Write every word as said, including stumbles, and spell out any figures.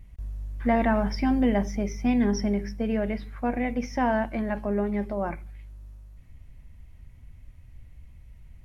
La grabación de las escenas en exteriores fue realizada en la Colonia Tovar.